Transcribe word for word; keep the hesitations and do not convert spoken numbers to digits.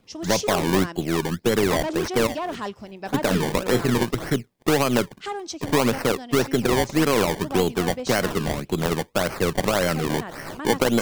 شما vapaaliikkuvuuden periaatteista. Esimerkiksi tuhannet Suomessa työskentelevät virolaiset joutuvat kärsimään, kun he eivät päässeet rajan yli. Joten